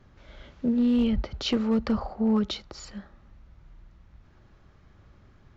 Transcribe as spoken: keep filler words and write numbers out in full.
нет чего-то хочется